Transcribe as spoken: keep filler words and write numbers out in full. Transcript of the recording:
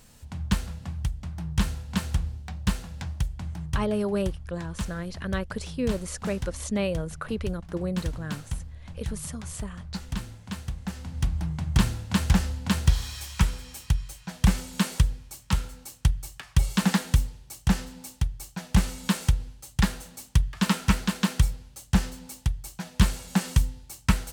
I lay awake last night and I could hear the scrape of snails creeping up the window glass. It was so sad.